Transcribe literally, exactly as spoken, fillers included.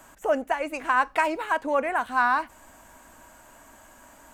สนใจสิคะไกด์พาทัวร์ด้วยเหรอคะ